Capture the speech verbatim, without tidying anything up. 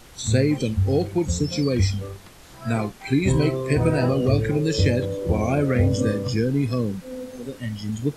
saved an awkward situation. Now please make Pip and Emma welcome in the shed while I arrange their journey home. The engines were